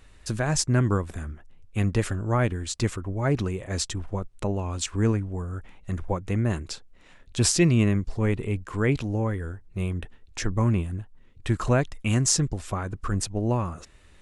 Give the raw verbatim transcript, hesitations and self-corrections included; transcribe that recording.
A vast number of them, and different writers differed widely as to what the laws really were and what they meant. Justinian employed a great lawyer named Tribonian to collect and simplify the principal laws.